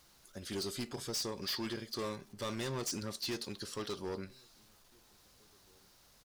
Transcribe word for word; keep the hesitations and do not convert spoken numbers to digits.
Ein Philosophieprofessor und Schuldirektor war mehrmals inhaftiert und gefoltert worden.